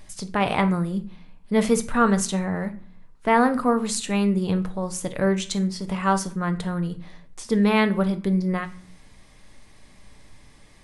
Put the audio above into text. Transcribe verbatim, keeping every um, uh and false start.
by Emily, and of his promise to her, Valancourt restrained the impulse that urged him to the house of Montoni to demand what had been denied.